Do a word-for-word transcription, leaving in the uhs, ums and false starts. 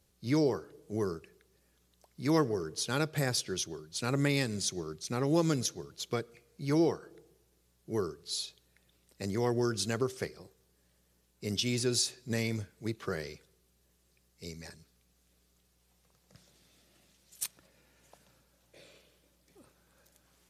Your word. Your words, not a pastor's words, not a man's words, not a woman's words, but your words. And your words never fail. In Jesus' name we pray. Amen.